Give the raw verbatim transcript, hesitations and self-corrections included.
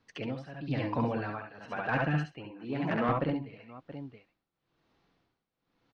que no sabían cómo lavar las batatas tendían a no aprender, no aprender.